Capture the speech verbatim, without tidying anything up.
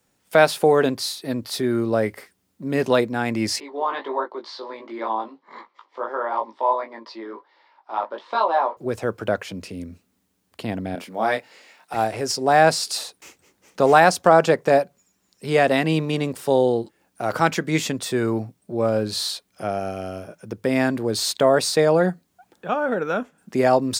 Fast forward in, into like mid late nineties, he wanted to work with Celine Dion for her album Falling Into You, uh, but fell out with her production team. Can't imagine why. Uh, his last, the last project that he had any meaningful uh, contribution to was uh, the band was Star Sailor. Oh, I heard of that. The album